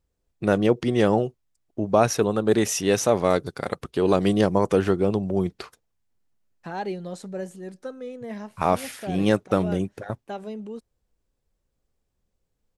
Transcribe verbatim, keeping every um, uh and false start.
Na minha opinião, o Barcelona merecia essa vaga, cara, porque o Lamine Yamal tá jogando muito. Cara, e o nosso brasileiro também, né? Rafinha, cara, Rafinha ele tava, também tá. tava em busca.